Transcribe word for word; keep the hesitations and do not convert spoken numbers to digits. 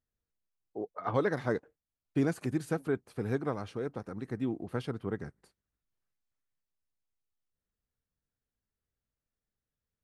هقول لك على حاجه، في ناس كتير سافرت في الهجره العشوائيه بتاعت امريكا دي وفشلت ورجعت.